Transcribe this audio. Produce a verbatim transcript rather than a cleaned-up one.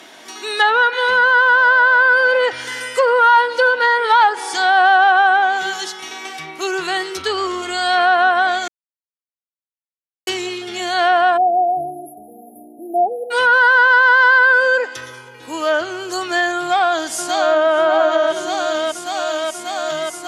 Me va mal cuando me enlazas por ventura. Niña, me va mal cuando me enlazas.